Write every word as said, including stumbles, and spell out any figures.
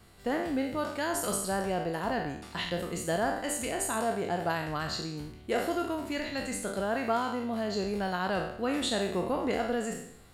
من بودكاست أستراليا بالعربي، أحدث إصدارات إس بي إس عربي أربعة وعشرين، يأخذكم في رحلة استقرار بعض المهاجرين العرب ويشارككم بأبرز